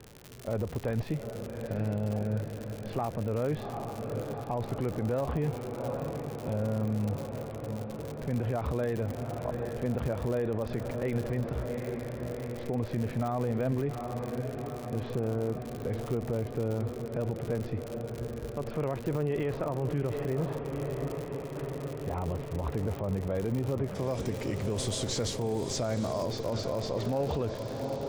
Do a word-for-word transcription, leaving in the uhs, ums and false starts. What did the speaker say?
Uh, de potentie, uh, slapende reus, oudste club in België. Um, twintig jaar geleden, twintig jaar geleden was ik eenentwintig. Stonden ze in de finale in Wembley. Dus uh, deze club heeft uh, heel veel potentie. Wat verwacht je van je eerste avontuur als trainer? Ja, wat verwacht ik ervan? Ik weet het niet wat ik verwacht. Ik, ik wil zo succesvol zijn als, als, als, als mogelijk.